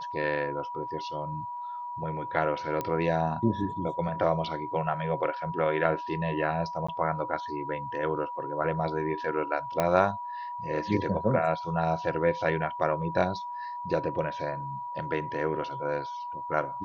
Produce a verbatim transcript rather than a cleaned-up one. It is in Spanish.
es que los precios son muy, muy caros. El otro día Sí, sí, sí, lo sí. comentábamos aquí con un amigo, por ejemplo, ir al cine ya estamos pagando casi veinte euros porque vale más de diez euros la entrada. Eh, si Sí, te claro. compras una cerveza y unas palomitas, ya te pones en, en veinte euros. Entonces, pues claro,